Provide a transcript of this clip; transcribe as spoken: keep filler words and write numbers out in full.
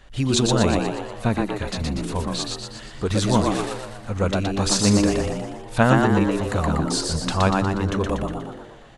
He was away, faggot-cutting in the forest, but his wife, a ruddy, bustling dame, found the needful garments and tied them into a bubble.